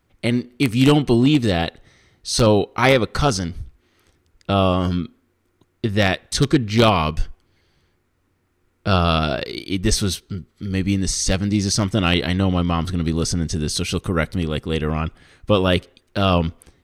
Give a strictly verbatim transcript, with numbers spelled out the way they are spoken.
And if you don't believe that, so I have a cousin um, that took a job. Uh, it, this was maybe in the seventies or something. I, I know my mom's going to be listening to this, so she'll correct me like later on. But like, um,